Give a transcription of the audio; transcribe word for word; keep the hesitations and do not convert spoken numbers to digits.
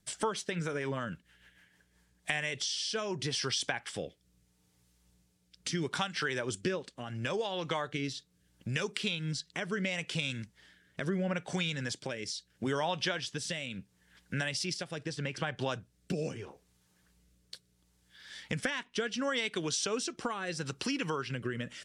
First things that they learn. And it's so disrespectful to a country that was built on no oligarchies, no kings, every man a king, every woman a queen in this place. We are all judged the same. And then I see stuff like this, it makes my blood boil. In fact, Judge Noriega was so surprised at the plea diversion agreement